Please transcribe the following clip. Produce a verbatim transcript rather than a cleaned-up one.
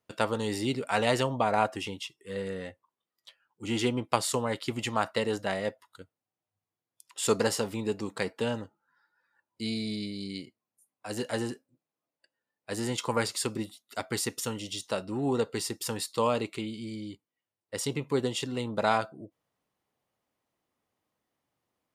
eu tava no exílio. Aliás, é um barato, gente. É... O G G me passou um arquivo de matérias da época sobre essa vinda do Caetano. E às vezes, às vezes, às vezes a gente conversa aqui sobre a percepção de ditadura, a percepção histórica, e, e é sempre importante lembrar o